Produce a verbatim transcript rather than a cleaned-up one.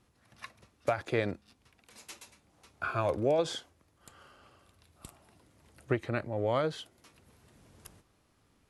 back in how it was, reconnect my wires.